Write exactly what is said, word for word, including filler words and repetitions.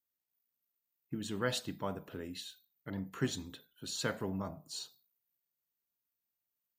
He was arrested by the police and imprisoned for several months.